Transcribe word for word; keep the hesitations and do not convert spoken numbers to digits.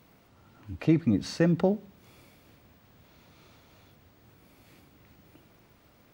I'm keeping it simple.